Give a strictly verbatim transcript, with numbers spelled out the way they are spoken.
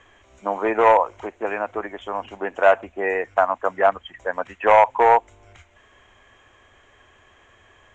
non vedo questi allenatori che sono subentrati che stanno cambiando il sistema di gioco.